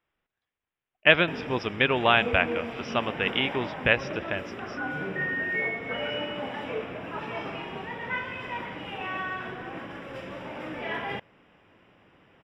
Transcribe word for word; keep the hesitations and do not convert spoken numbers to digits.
Evans was a middle linebacker for some of the Eagles' best defenses.